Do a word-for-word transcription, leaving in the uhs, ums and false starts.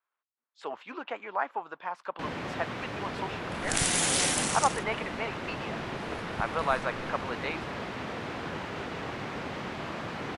So if you look at your life over the past couple of weeks, have you been doing social comparison? How about the negative media? I realized like a couple of days ago